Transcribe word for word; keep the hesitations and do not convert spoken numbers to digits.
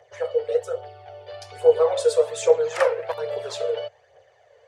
complète. Il faut vraiment que ça soit fait sur mesure par un professionnel.